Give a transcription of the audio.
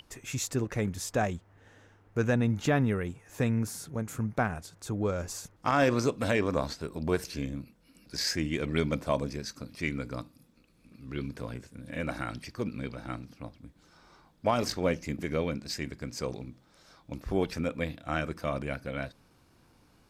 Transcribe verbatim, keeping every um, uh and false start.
she still came to stay. But then in January, things went from bad to worse. I was up the Hayward Hospital with Jean to see a rheumatologist, because Jean had got rheumatoid in her hand. She couldn't move her hand properly. Whilst waiting to go in to see the consultant, unfortunately, I had a cardiac arrest.